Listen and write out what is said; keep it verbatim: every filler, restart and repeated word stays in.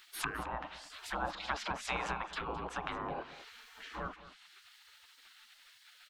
So this Christmas season it comes again.